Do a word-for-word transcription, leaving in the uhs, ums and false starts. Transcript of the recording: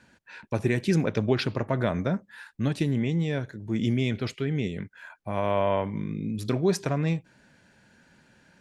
Патриотизм- это больше пропаганда, но тем не менее, как бы имеем то, что имеем. Ам, с другой стороны